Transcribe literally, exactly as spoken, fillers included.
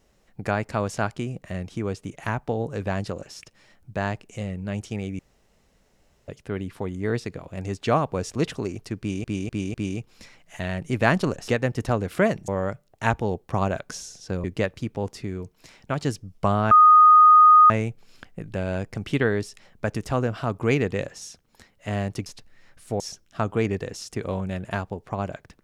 Guy Kawasaki, and he was the Apple evangelist back in nineteen eighty, like thirty, forty years ago. And his job was literally to be, be, be, be an evangelist, get them to tell their friends or Apple products. So you get people to not just buy the computers, but to tell them how great it is and to force how great it is to own an Apple product.